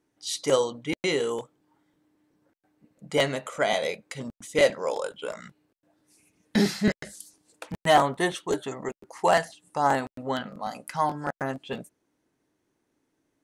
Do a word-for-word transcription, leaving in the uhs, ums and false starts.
still do democratic confederalism. Now, this was a request by one of my comrades, and